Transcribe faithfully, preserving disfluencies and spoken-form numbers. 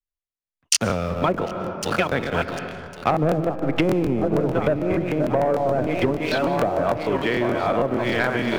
Uh, Michael, look out, thanks, Michael. I'm heading up to the game. What is the best pre-game bar slash joint you try? Also, Jay, I love having you